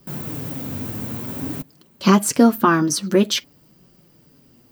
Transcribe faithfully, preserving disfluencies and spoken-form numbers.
Catskill Farm's rich